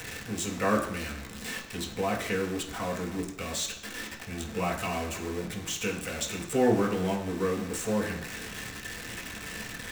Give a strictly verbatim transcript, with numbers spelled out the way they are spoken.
was a dark man. His black hair was powdered with dust, and his black eyes were looking steadfastly forward along the road before him.